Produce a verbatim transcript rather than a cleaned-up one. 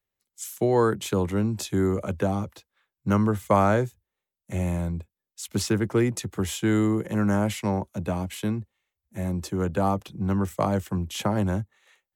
for children to adopt number five and specifically to pursue international adoption and to adopt number five from China.